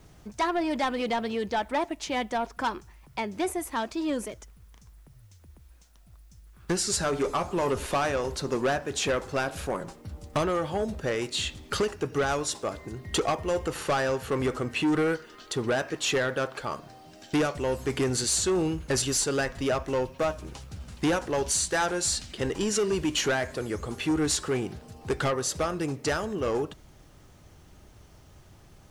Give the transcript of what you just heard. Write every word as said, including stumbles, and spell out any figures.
w w w dot rapidshare dot com, and this is how to use it. This is how you upload a file to the RapidShare platform. On our home page, click the Browse button to upload the file from your computer to rapidshare dot com. The upload begins as soon as you select the Upload button. The upload status can easily be tracked on your computer screen. The corresponding download